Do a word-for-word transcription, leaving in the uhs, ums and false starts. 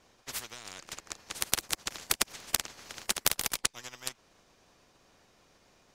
For that, I'm going to make